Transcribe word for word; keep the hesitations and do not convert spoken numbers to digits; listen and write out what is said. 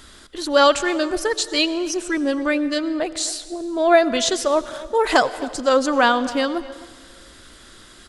It is well to remember such things if remembering them makes one more ambitious or more helpful to those around him.